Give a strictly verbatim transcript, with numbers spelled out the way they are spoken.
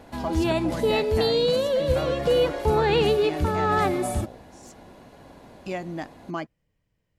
愿天你的回返。In my